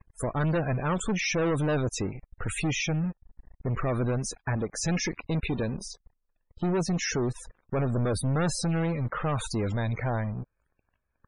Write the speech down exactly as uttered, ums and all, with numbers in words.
For under an outward show of levity, profusion, improvidence, and eccentric impudence, he was in truth one of the most mercenary and crafty of mankind.